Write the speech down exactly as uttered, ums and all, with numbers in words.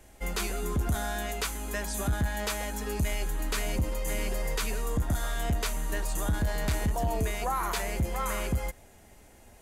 You mine, that's why I had to make, make, make you mine. That's why I had to make, make, make.